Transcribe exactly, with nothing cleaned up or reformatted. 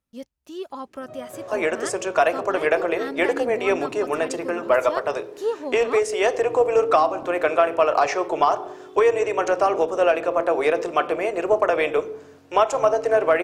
எடுத்து சென்று கரைக்கப்படும் இடங்களில் எடுக்க வேண்டிய முக்கிய முன்னெச்சரிக்கைகள் வழங்கப்பட்டது. இதில் பேசிய திருக்கோவிலூர் காவல்துறை கண்காணிப்பாளர் அசோக் குமார், உயர்நீதிமன்றத்தால் ஒப்புதல் அளிக்கப்பட்ட உயரத்தில் மட்டுமே நிறுவப்பட வேண்டும், மற்ற மதத்தினர் வழி